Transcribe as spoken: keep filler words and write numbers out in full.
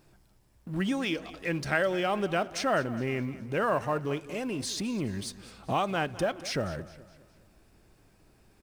really entirely on the depth chart. I mean, there are hardly any seniors on that depth chart.